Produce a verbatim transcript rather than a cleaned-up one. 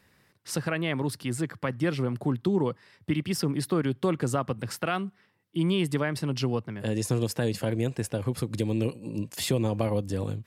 Сохраняем русский язык, поддерживаем культуру, переписываем историю только западных стран и не издеваемся над животными. Здесь нужно вставить фрагменты из старых выпусков, где мы все наоборот делаем.